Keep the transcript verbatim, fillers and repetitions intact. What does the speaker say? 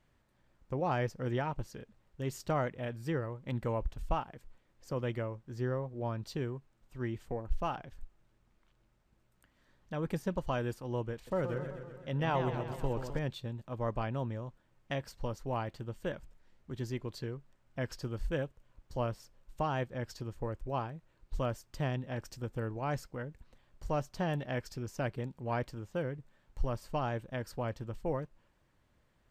The y's are the opposite. They start at zero and go up to five. So they go zero, one, two, three, four, five. Now we can simplify this a little bit further, and now we have the full expansion of our binomial x plus y to the fifth, which is equal to x to the fifth plus five x to the fourth y plus ten x to the third y squared plus ten x to the second y to the third plus five x y to the fourth